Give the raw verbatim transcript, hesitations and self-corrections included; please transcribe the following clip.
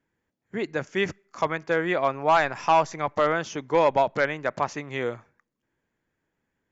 Read the fifth commentary on why and how Singaporeans should go about planning their passing here.